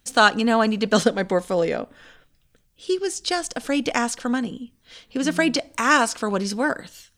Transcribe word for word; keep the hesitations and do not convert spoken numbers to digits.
thought, you know, I need to build up my portfolio. He was just afraid to ask for money. He was afraid to ask for what he's worth.